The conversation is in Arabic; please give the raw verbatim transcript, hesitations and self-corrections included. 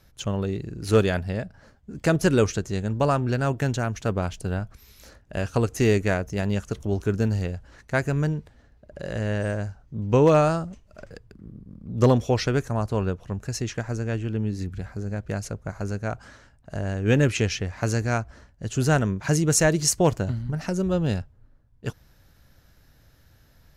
چۆنڵی زۆریان هەیە کەمتر لەو شتە تێگەن بەڵام لەناو گەنج ئەم شتە باشترە خەڵک تێگات یعنی یەختر قبولکردن هەیە کاکە من بەوە دڵم خۆشەوێت کەماتۆر لێ بخڕم کەسێککە حەزەکە گوێ لە میوزیک بێ حەزەکە پیاسە بکە حەزەکە وێنە بچێشێ حەزەکە چوزانم حەزی بە سیارێکی سپۆرتە من حەزم بەمەیە